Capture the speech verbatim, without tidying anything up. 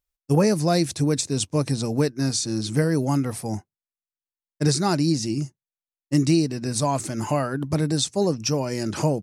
The way of life to which this book is a witness is very wonderful. It is not easy. Indeed, it is often hard, but it is full of joy and hope.